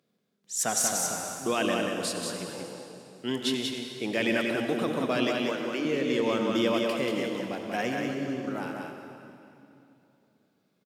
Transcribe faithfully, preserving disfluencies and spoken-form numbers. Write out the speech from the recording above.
Sasa Duale anaposema hivyo, nchi ingali nakumbuka kwamba alikuwa ndiye aliyewaambia Wakenya kwamba daima mrara